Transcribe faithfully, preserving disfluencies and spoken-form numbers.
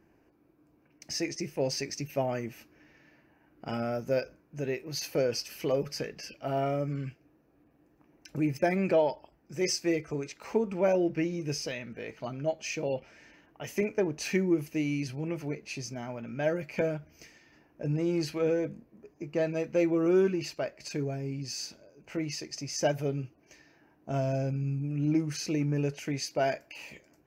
sixty-four sixty-five uh, that that it was first floated. Um, we've then got this vehicle, which could well be the same vehicle. I'm not sure. I think there were two of these, one of which is now in America, and these were, again, they, they were early spec two A's, pre sixty-seven, um, loosely military spec.